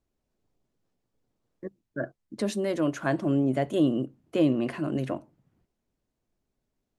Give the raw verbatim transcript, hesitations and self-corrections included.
对，就是那种传统的你在电影电影里面看到那种。